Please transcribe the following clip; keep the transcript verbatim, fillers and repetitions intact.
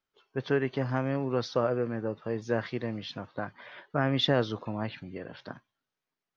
به طوری که همه او را صاحب مدادهای ذخیره میشناختند و همیشه از او کمک میگرفتند.